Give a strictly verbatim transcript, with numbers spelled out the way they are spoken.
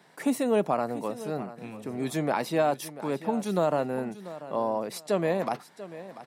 쾌승을 바라는 쾌승을 것은 바라는 좀 요즘에 아시아 축구의 평준화라는 어, 시점에 맞